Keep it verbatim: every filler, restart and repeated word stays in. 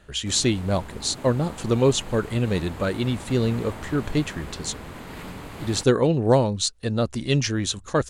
You see, Malchus are not for the most part animated by any feeling of pure patriotism. It is their own wrongs and not the injuries of Carthage